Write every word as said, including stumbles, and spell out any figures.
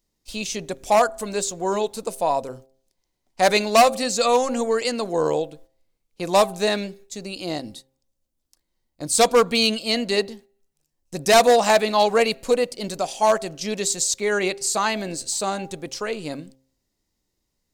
he should depart from this world to the Father. Having loved his own who were in the world, he loved them to the end. And supper being ended, the devil having already put it into the heart of Judas Iscariot, Simon's son, to betray him,